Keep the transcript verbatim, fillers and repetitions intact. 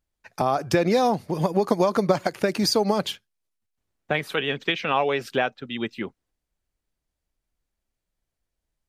Uh, Danielle, welcome, welcome back. Thank you so much. Thanks for the invitation. Always glad to be with you.